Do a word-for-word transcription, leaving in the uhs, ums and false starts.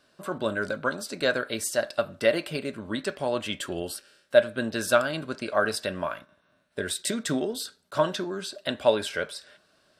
for Blender that brings together a set of dedicated retopology tools that have been designed with the artist in mind. There's two tools, contours and polystrips,